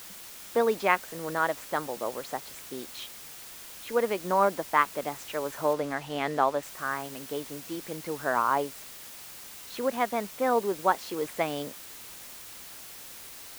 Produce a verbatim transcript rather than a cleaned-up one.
Billy Jackson would not have stumbled over such a speech. She would have ignored the fact that Esther was holding her hand all this time and gazing deep into her eyes. She would have been filled with what she was saying.